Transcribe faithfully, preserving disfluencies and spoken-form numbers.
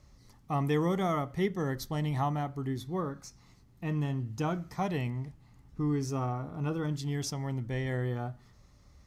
Um, they wrote out a paper explaining how MapReduce works, and then Doug Cutting, who is uh, another engineer somewhere in the Bay Area,